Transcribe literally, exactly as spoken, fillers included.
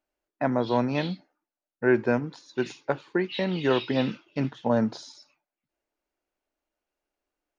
Amazonian rhythms with African-European influence.